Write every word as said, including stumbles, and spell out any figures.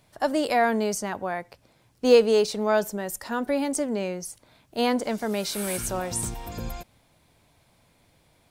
of the Aero News Network, the aviation world's most comprehensive news and information resource.